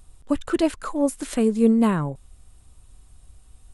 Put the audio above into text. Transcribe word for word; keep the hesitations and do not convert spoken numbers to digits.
What could have caused the failure now?